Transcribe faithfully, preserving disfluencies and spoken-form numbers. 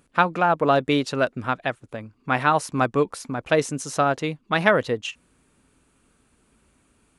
How glad will I be to let them have everything, my house, my books, my place in society, my heritage.